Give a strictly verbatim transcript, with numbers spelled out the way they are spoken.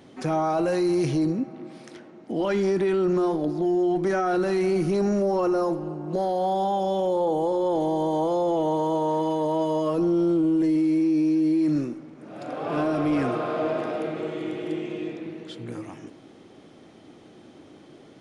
عليهم غير المغضوب عليهم ولا الضالين آمين. بسم الله الرحمن